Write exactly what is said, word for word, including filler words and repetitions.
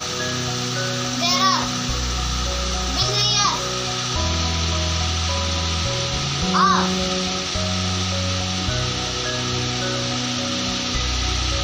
There are billionaires of